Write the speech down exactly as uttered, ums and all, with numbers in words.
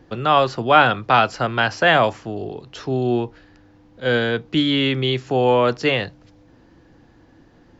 not one but myself to uh, be me for them.